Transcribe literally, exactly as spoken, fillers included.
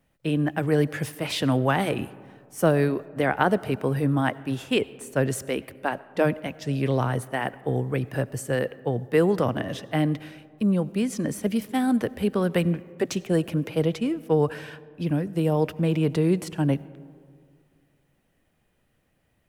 in a really professional way. So there are other people who might be hit, so to speak, but don't actually utilise that or repurpose it or build on it. And in your business, have you found that people have been particularly competitive, or, you know, the old media dudes trying to